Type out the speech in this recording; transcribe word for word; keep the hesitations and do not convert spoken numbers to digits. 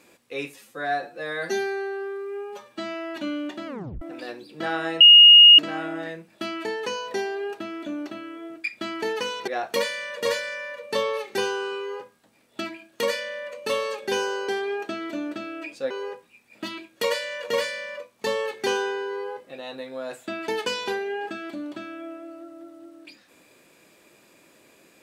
eighth fret there, and then nine, nine. We got so, and ending with.